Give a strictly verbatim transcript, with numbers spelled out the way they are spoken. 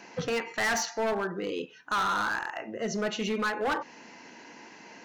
can't fast forward me uh, as much as you might want.